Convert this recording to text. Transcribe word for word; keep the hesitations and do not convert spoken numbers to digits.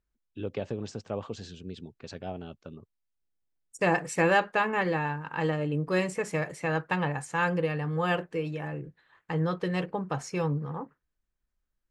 lo que hace con estos trabajos es eso mismo, que se acaban adaptando. Se, se adaptan a la, a la delincuencia, se, se adaptan a la sangre, a la muerte y al, al no tener compasión, ¿no?